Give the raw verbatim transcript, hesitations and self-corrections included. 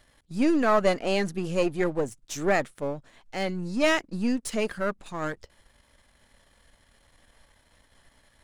You know that Anne's behavior was dreadful, and yet you take her part.